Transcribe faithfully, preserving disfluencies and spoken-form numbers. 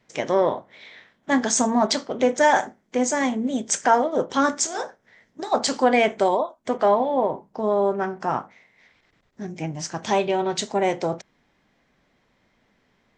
けど、なんかそのチョコデザ、デザインに使うパーツのチョコレートとかを、こうなんか、なんていうんですか、大量のチョコレートを